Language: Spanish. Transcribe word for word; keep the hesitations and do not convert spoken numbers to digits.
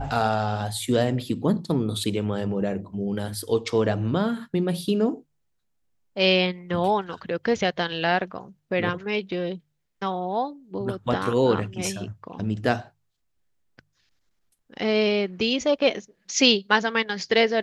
a Ciudad de México. ¿Cuánto nos iremos a demorar? Como unas ocho horas más, me imagino. Eh, Ocho- no, no creo que sea tan largo. no, Espérame, yo... No, unas Bogotá cuatro a horas quizá, la México. mitad. Eh, dice que s- sí, más o menos tres